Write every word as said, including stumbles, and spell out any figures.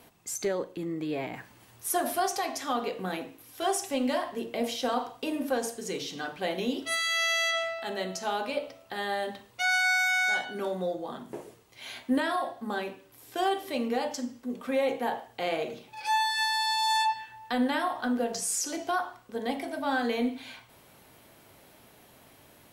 still in the air. So first I target my first finger, the F sharp, in first position. I play an E and then target and that normal one. Now my third finger to create that A. And now I'm going to slip up the neck of the violin